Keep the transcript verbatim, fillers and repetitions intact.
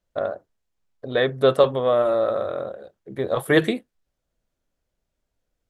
آه، اللعيب ده طب آه، ج- افريقي؟